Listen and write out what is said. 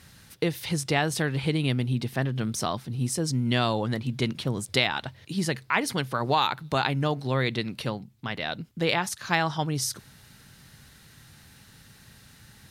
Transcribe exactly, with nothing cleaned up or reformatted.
if his dad started hitting him and he defended himself, and he says no, and then he didn't kill his dad. He's like, I just went for a walk, but I know Gloria didn't kill my dad. They ask Kyle how many... Sc-